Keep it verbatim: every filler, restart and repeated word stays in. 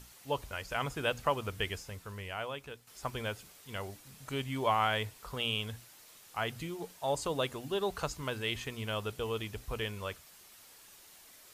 look nice. Honestly, that's probably the biggest thing for me. I like it, something that's, you know, good U I, clean. I do also like a little customization, you know, the ability to put in like